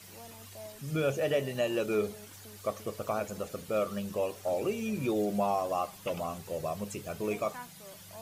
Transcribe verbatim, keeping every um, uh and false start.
Myös edellinen levy kaksituhattakahdeksantoista Burning Gold oli jumalattoman kova, mutta sitä tuli kaksi